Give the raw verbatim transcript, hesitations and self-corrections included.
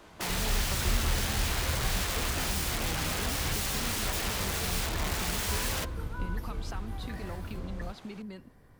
Nu kom samtykkelovgivningen også midt imellem.